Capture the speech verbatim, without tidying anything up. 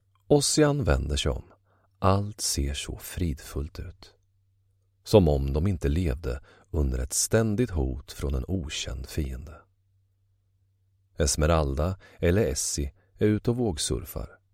Ossian vänder sig om. Allt ser så fridfullt ut. Som om de inte levde under ett ständigt hot från en okänd fiende. Esmeralda eller Essie är ute och vågsurfar.